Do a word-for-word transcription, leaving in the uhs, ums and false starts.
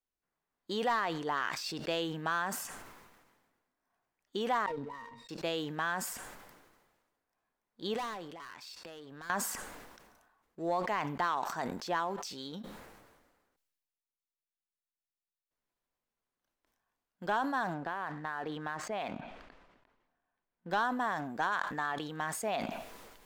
イライラしています。イライラしています。イライラしています。我感到很焦急。我慢がなりません。我慢がなりません。